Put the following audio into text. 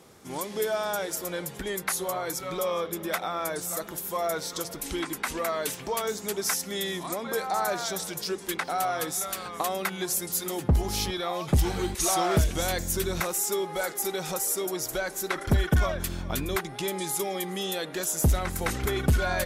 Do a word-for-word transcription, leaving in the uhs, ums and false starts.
Won't be eyes when them blink twice, blood in their eyes, sacrifice just to pay the price. Boys know the sleep, won't be eyes just to drip in eyes. I don't listen to no bullshit, I don't do replies. So it's back to the hustle, back to the hustle, it's back to the paper. I know the game is owing me, I guess it's time for payback.